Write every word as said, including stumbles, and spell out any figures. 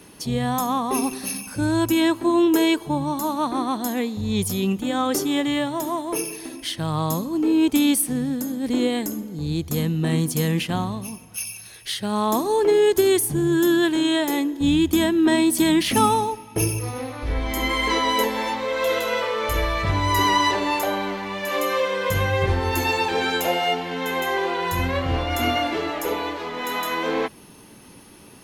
河边红梅花已经凋谢了，少女的思念一点没减少，少女的思念一点没减少。